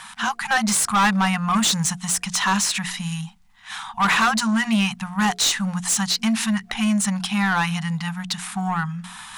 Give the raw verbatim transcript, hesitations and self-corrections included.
How can I describe my emotions at this catastrophe, or how delineate the wretch whom with such infinite pains and care I had endeavored to form?